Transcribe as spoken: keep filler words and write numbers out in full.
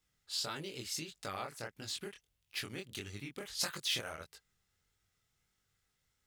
سانہ A C یچ تار ژٹنس پیٹھ چھ مےٚ گلہری پیٹھ سخت شرارت۔